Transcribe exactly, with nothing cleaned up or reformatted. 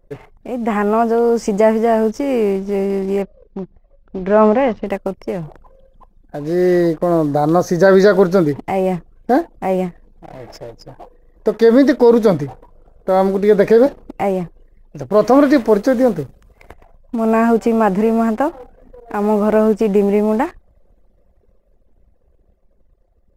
ए धान जो सीजा फिजा होची ये ड्रम रे सेटा करती हो आज कोन धान सीजा फिजा करचंती आया हैं आया अच्छा अच्छा तो केमिति करूचंती तो हमको टिके देखेबे आया अच्छा प्रथम रे परिचय दियंतु मो ना होची माधुरी महतो आम घर होची डिमरी मुंडा